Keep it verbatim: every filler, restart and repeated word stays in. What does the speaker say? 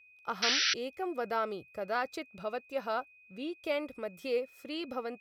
अहम् एकं वदामि कदाचित् भवत्यः वीकेण्ड् मध्ये फ्री भवन्ति